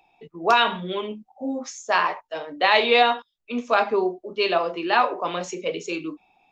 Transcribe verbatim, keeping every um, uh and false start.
droit monde pour Satan. D'ailleurs, une fois que vous êtes là, vous êtes là, vous commencez à faire des séries de